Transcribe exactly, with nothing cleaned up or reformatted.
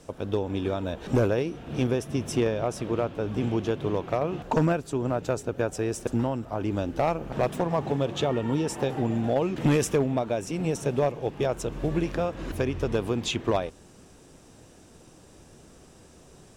Pe două milioane de lei, investiție asigurată din bugetul local. Comerțul în această piață este non-alimentar. Platforma comercială nu este un mall, nu este un magazin, este doar o piață publică ferită de vânt și ploaie.